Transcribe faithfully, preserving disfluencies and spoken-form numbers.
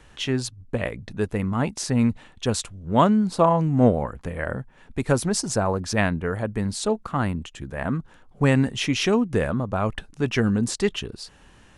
Chiz begged that they might sing just one song more there, because Missus Alexander had been so kind to them when she showed them about the German stitches.